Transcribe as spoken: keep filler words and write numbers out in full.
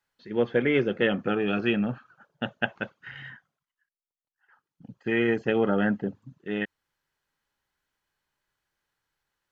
Si vos feliz de que hayan perdido así, ¿no? Sí, seguramente. Eh,